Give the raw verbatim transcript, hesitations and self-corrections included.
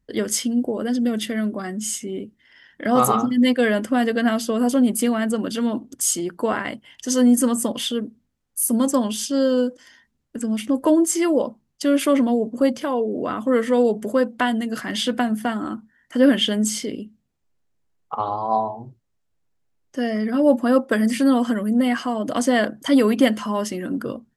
有亲过，但是没有确认关系。然后昨天啊哈，那个人突然就跟他说：“他说你今晚怎么这么奇怪？就是你怎么总是，怎么总是，怎么说攻击我？就是说什么我不会跳舞啊，或者说我不会拌那个韩式拌饭啊。”他就很生气。哦，对，然后我朋友本身就是那种很容易内耗的，而且他有一点讨好型人格。